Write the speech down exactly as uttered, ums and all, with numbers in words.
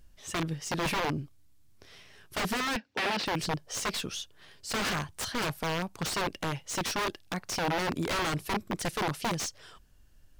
selve situationen. For ifølge undersøgelsen Sexus, så har treogfyrre procent af seksuelt aktive mænd i alderen femten til femogfirs